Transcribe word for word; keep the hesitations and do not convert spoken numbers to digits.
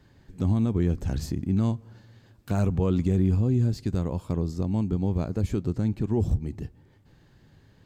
ها نباید ترسید. اینا غربالگری هایی هست که در آخر الزمان به ما وعده شد دادن که رخ میده.